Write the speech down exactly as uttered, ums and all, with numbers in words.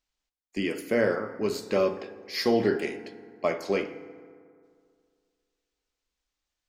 The affair was dubbed "Shouldergate" by Clayton.